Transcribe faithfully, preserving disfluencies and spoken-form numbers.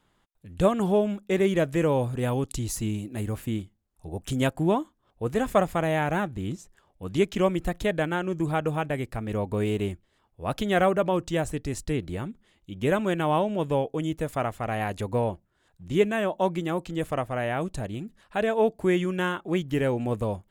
Donholm ĩrĩ irathĩro rĩa Otici, Nairobi. Gũkinya kuo, hũthĩra barabara ya Rathis, ũthiĩ kilomita kenda na nuthu handũ ha ndagĩka mĩrongo ĩrĩ. Wakinya roundabout ya City Stadium, ingĩra mwena wa ũmotho ũnyite barabara ya Jogoo. Thiĩ nayo o nginya ũkinye barabara ya Outer Ring, harĩa ũkwĩyuna wĩingĩre ũmotho.